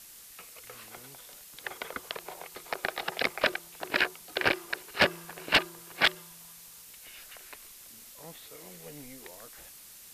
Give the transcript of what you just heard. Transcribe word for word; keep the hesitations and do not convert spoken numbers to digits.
Also, when you are